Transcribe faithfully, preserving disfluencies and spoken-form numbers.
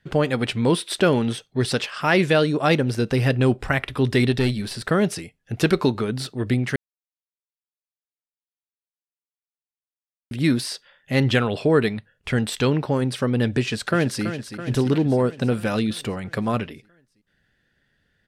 the point at which most stones were such high-value items that they had no practical day-to-day use as currency, and typical goods were being traded use and general hoarding turned stone coins from an ambitious currency into little more than a value-storing commodity.